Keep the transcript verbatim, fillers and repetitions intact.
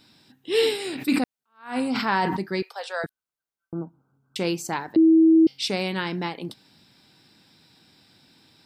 Because I had the great pleasure of Shay Savage. Shay and I met in